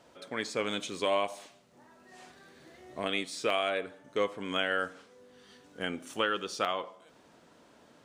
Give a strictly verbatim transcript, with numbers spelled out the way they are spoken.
twenty-seven inches off on each side. Go from there and flare this out